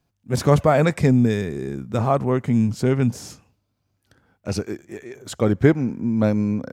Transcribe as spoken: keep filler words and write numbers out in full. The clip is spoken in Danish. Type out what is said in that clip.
Man skal også bare anerkende uh, the hardworking servants. Altså, Scottie Pippen, man